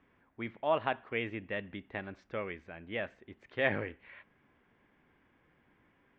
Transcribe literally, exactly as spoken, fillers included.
We've all had crazy deadbeat tenant stories, and yes, it's scary.